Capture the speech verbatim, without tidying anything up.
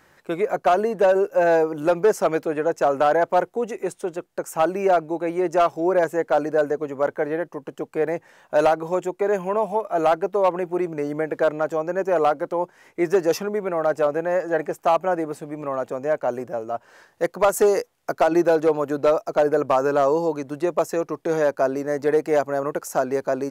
क्योंकि अकाली दल लंबे समय तो जिहड़ा चलदा आ रहा, पर कुछ इस तो टकसाली आगू कहिए जां होर ऐसे अकाली दल के कुछ वर्कर जिहड़े टुट चुके ने, अलग हो चुके ने, हुण ओह अलग तो अपनी पूरी मैनेजमेंट करना चाहुंदे ने ते अलग तो इस दे जश्न भी मनाउणा चाहुंदे ने, जानी कि स्थापना दिवस भी मनाउणा चाहुंदे आ अकाली दल दा। एक पासे अकाली दल जो मौजूदा अकाली दल बादल आ वो होगी, दूजे पासे वो टुटे हुए अकाली ने जिहड़े कि अपने आप नूं टकसाली अकाली